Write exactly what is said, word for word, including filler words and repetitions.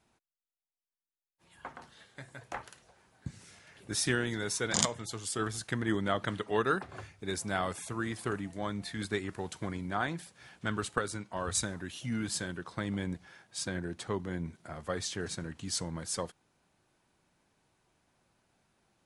This hearing in the Senate Health and Social Services Committee will now come to order. It is now three thirty-one, Tuesday, April twenty-ninth. Members present are Senator Hughes, Senator Clayman, Senator Tobin, uh, Vice Chair Senator Giesel, and myself.